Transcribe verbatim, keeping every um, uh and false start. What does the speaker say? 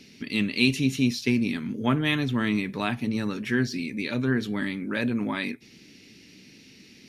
In A T T Stadium, one man is wearing a black and yellow jersey, the other is wearing red and white.